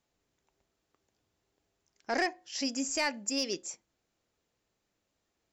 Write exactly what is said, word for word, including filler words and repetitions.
р шестьдесят девять